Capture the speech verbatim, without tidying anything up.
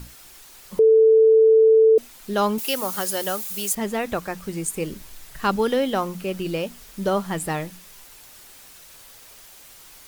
লংকে মহাজনক বিশ হাজাৰ টকা খুজিছিল, খাবলৈ লংকে দিলে দহ হাজাৰ।